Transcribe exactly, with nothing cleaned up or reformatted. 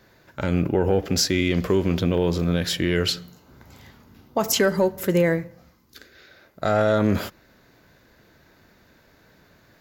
And we're hoping to see improvement in those in the next few years. What's your hope for the area? Um,